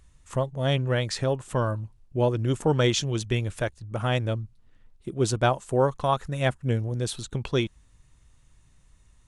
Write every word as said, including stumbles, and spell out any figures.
Front line ranks held firm while the new formation was being effected behind them. It was about four o'clock in the afternoon when this was complete.